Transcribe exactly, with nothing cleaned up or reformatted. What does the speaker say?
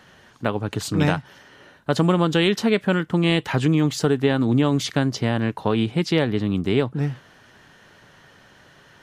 밝혔습니다. 네. 정부는 먼저 일 차 개편을 통해 다중이용시설에 대한 운영시간 제한을 거의 해제할 예정인데요. 네.